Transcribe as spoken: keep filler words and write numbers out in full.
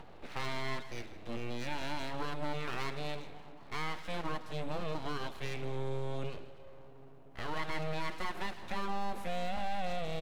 في الدنيا وهم عن الآخرة هم غافلون أولم يتفكروا في